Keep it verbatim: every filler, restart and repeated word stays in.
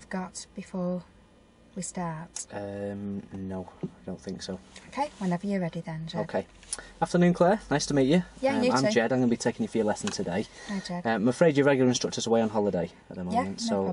Got before we start? Um, no, I don't think so. Okay, whenever you're ready then, Jed. Okay. Afternoon, Claire. Nice to meet you. Yeah, um, you I'm too. Jed. I'm going to be taking you for your lesson today. Hi, Jed. Um, I'm afraid your regular instructor's away on holiday at the moment, yeah, no so problem.